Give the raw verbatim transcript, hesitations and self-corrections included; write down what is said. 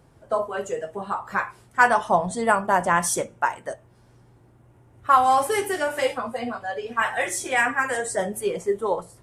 都不会觉得不好看。它的红是让大家显白的。好哦，所以这个非常非常的厉害，而且啊，它的绳子也是做